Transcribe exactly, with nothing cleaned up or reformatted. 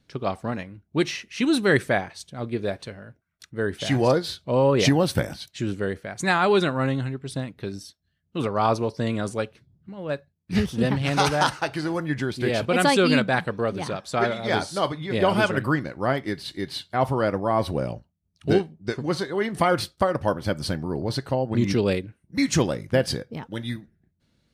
took off running, which she was very fast. I'll give that to her. Very fast. She was? Oh, yeah. She was fast. She was very fast. Now, I wasn't running one hundred percent because it was a Roswell thing. I was like, I'm going to let them handle that. Because it wasn't your jurisdiction. Yeah, but it's I'm like still going to back our brothers yeah. up. So I, I yeah, was, no, but you yeah, don't have an running. agreement, right? It's it's Alpharetta Roswell. The, well, the, was it, well, even fire, fire departments have the same rule. What's it called? When mutual you, aid. Mutual aid. That's it. Yeah. When you